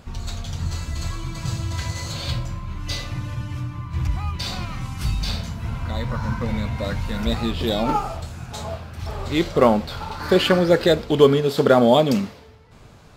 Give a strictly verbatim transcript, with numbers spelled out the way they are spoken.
Cai para complementar aqui a minha região. E pronto. Fechamos aqui o domínio sobre Ammonium.